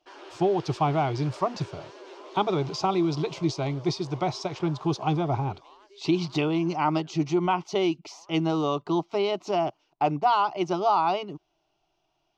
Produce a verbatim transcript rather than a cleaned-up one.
four to five hours in front of her. And by the way, that Sally was literally saying, this is the best sexual intercourse I've ever had. She's doing amateur dramatics in the local theatre. And that is a line